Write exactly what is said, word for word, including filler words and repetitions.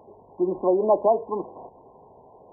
перед своим начальством.